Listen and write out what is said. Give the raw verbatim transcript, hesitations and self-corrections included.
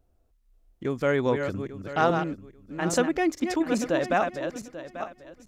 You're very welcome. Um, and so we're going to be talking today about